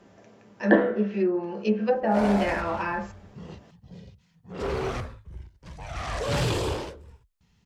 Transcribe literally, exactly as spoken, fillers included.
I mean, if you if people tell me, then I'll ask.